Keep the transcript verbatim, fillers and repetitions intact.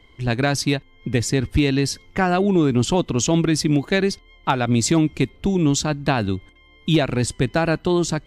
la gracia de ser fieles cada uno de nosotros, hombres y mujeres, a la misión que tú nos has dado y a respetar a todos aquellos